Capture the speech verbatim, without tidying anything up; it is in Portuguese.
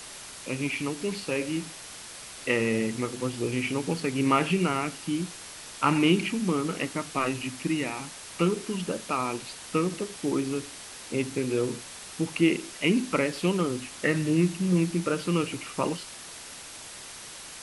a gente não consegue, é, como é que eu posso dizer? A gente não consegue imaginar que a mente humana é capaz de criar tantos detalhes, tanta coisa, entendeu? Porque é impressionante, é muito, muito impressionante. Eu te falo